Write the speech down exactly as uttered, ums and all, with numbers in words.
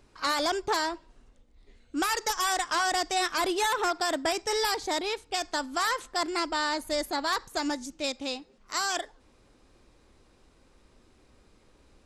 आलम था। मर्द और औरतें अरिया होकर बैतुल्लाह शरीफ के तवाफ करना बासे सवाब समझते थे और